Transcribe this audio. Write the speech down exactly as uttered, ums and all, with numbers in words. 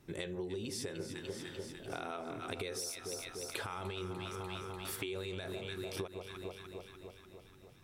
and release and um, I guess calming feeling that like